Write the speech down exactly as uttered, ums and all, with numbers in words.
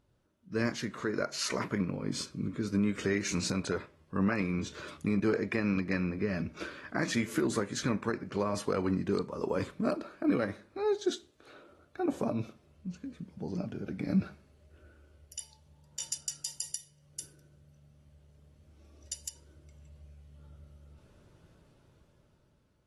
they actually create that slapping noise, because the nucleation center remains. You can do it again and again and again. Actually, it feels like it's going to break the glassware when you do it, by the way. But anyway, it's just kind of fun. Let's get some bubbles out, do it again.